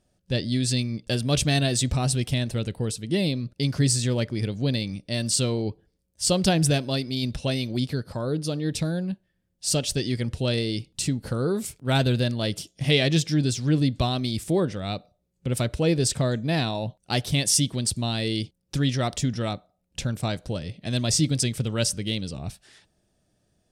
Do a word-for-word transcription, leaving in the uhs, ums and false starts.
that using as much mana as you possibly can throughout the course of a game increases your likelihood of winning. And so sometimes that might mean playing weaker cards on your turn such that you can play two curve rather than like, hey, I just drew this really bomby four drop, but if I play this card now, I can't sequence my three drop, two drop turn five play. And then my sequencing for the rest of the game is off.